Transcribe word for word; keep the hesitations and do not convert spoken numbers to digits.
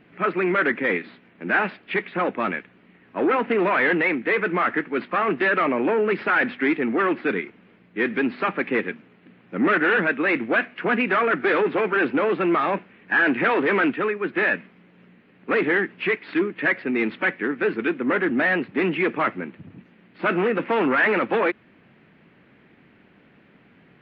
puzzling murder case and asked Chick's help on it. A wealthy lawyer named David Market was found dead on a lonely side street in World City. He had been suffocated. The murderer had laid wet twenty dollar bills over his nose and mouth and held him until he was dead. Later, Chick, Sue, Tex, and the inspector visited the murdered man's dingy apartment. Suddenly, the phone rang and a voice...